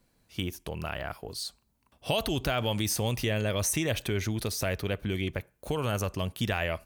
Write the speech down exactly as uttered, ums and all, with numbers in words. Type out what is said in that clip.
hét tonnájához. Hatótávban viszont jelenleg a széles törzsű utasszállító repülőgépek koronázatlan királya